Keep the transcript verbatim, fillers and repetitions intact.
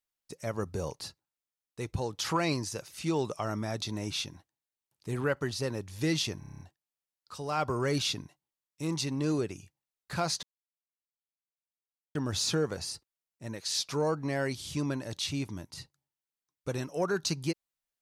ever built. They pulled trains that fueled our imagination. They represented vision, collaboration, ingenuity, customer service, and extraordinary human achievement. But in order to get